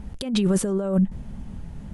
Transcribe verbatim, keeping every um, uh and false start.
Genji was alone.